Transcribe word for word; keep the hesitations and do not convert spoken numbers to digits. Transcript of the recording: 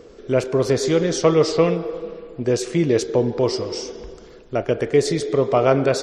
Las procesiones solo son desfiles pomposos, la catequesis propagandas